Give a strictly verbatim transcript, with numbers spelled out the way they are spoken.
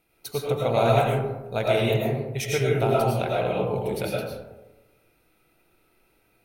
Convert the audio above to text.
Szkodtak a lányok, legények, és körültáncolták a lobogó tüzet.